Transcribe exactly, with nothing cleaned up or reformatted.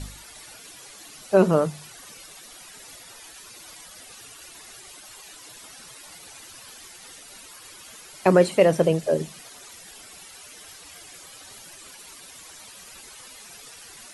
Aham. É uma diferença bem grande.